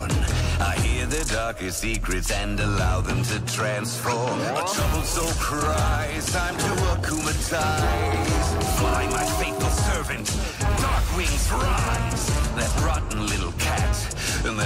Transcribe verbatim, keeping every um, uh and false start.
I hear their darkest secrets and allow them to transform. A troubled soul cries, time to akumatize. Fly, my faithful servant, dark wings rise. That rotten little cat